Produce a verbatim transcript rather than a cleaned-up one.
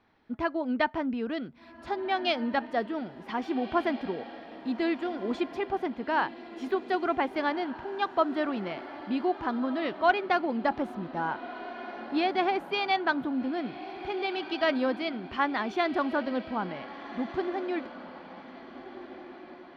않다고 응답한 비율은 천 명의 응답자 중 사십오 퍼센트로 이들 중 오십칠 퍼센트가 지속적으로 발생하는 폭력 범죄로 인해 미국 방문을 꺼린다고 응답했습니다. 이에 대해 씨엔엔 방송 등은 팬데믹 기간 이어진 반아시안 정서 등을 포함해 높은 환율